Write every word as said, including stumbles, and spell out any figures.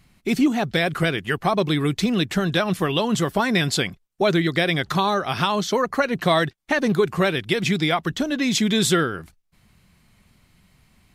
If you have bad credit, you're probably routinely turned down for loans or financing. Whether you're getting a car, a house, or a credit card, having good credit gives you the opportunities you deserve.